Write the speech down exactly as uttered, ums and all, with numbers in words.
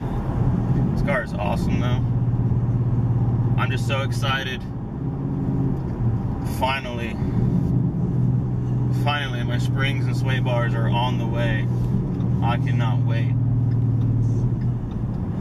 This car is awesome though. I'm just so excited. Finally, finally my springs and sway bars are on the way. I cannot wait.